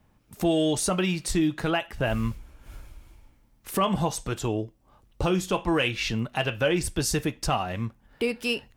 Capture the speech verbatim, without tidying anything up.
for somebody to collect them from hospital post-operation at a very specific time. Dookie.